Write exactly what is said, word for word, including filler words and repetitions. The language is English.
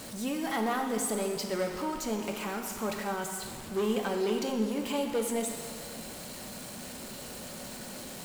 You are now listening to the Reporting Accounts Podcast. We are leading U K business